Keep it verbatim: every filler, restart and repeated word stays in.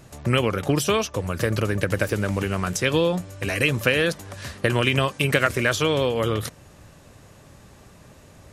Nuevos recursos, como el Centro de Interpretación del Molino Manchego, el Aireen Fest, el Molino Inca Garcilaso o el